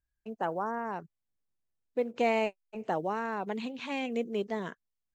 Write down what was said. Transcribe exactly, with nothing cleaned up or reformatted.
แต่ว่าเป็นแกงแต่ว่ามันแห้งๆนิดๆอ่ะ